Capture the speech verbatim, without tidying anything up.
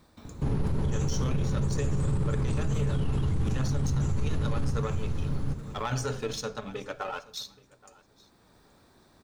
I on són i se'n senten, perquè ja n'eren i ja se'n sentien abans de venir aquí, abans de fer-se també catalans.